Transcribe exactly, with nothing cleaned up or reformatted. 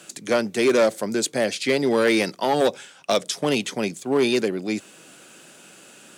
gun data from this past January and all of twenty twenty-three. They released